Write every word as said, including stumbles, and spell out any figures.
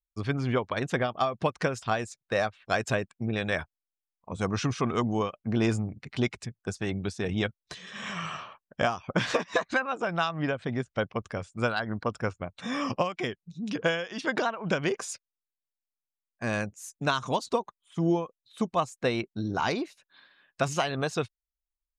So finden Sie mich auch bei Instagram. Aber Podcast heißt der Freizeitmillionär. Also, ja, bestimmt schon irgendwo gelesen, geklickt. Deswegen bist du ja hier. Ja, wenn man seinen Namen wieder vergisst bei Podcasts, seinen eigenen Podcast-Namen. Okay, äh, ich bin gerade unterwegs äh, nach Rostock zur Superstay Live. Das ist eine Messe